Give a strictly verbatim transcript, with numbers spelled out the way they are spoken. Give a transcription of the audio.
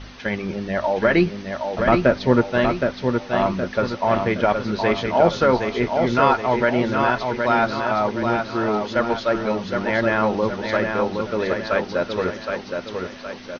training in there already, in there already about that sort of thing, about that sort of thing. Um, because on-page optimization. Also, if you're not already in the master class, uh, we went through several site builds in there now, local site builds, affiliate sites, that sort of thing, that sort of thing.